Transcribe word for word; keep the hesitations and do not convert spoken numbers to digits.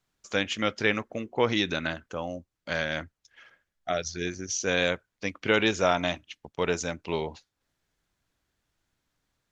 bastante meu treino com corrida, né? Então, é, às vezes é, tem que priorizar, né? Tipo, por exemplo,